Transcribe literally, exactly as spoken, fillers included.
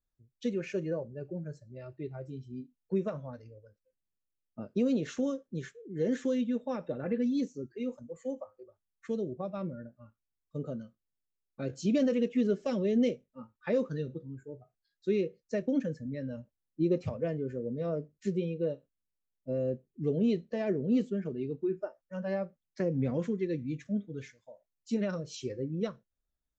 这就涉及到我们在工程层面要对它进行规范化的一个问题啊，因为你说你人说一句话表达这个意思可以有很多说法，对吧？说的五花八门的啊，很可能啊，即便在这个句子范围内啊，还有可能有不同的说法。所以在工程层面呢，一个挑战就是我们要制定一个呃容易大家容易遵守的一个规范，让大家在描述这个语义冲突的时候尽量写的一样